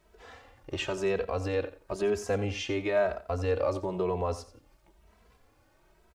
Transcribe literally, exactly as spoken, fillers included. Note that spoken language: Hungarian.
És azért, azért az ő személyisége, azért azt gondolom, az